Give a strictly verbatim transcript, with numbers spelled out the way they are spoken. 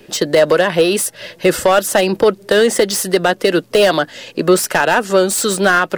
Débora Reis reforça a importância de se debater o tema e buscar avanços na aprovação.